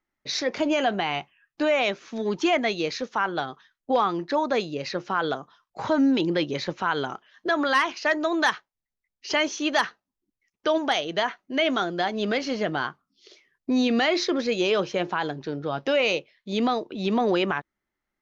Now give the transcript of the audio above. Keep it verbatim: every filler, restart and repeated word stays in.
是看见了没？对，福建的也是发冷，广州的也是发冷，昆明的也是发冷。那么来，山东的、山西的、东北的、内蒙的，你们是什么？你们是不是也有先发冷症状？对，以梦以梦为马。